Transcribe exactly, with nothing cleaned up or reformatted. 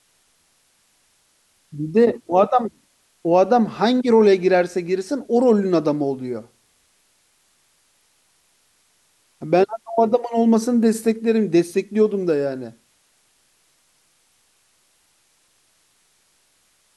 Bir de o adam o adam hangi role girerse girsin o rolün adamı oluyor. Ben o adamın olmasını desteklerim, destekliyordum da yani.